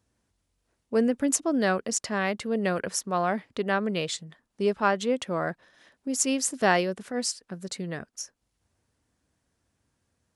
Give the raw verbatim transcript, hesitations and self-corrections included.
When the principal note is tied to a note of smaller denomination, the appoggiatura receives the value of the first of the two notes.